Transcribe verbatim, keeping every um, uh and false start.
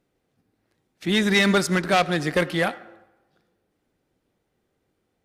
Fees reimbursement का आपने जिक्र किया।